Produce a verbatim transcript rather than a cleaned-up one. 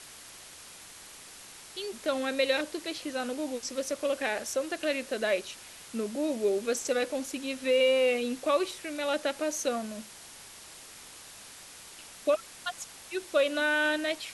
Então, é melhor tu pesquisar no Google. Se você colocar Santa Clarita Diet no Google, você vai conseguir ver em qual stream ela tá passando. Quando eu assisti foi na Netflix.